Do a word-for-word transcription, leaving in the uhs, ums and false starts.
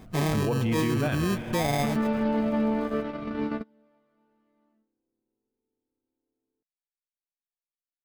And what do you do then?